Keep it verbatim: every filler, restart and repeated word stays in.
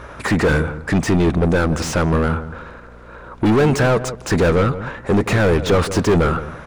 Ikugo, continued Madame de Saint-Méran. We went out together in the carriage after dinner,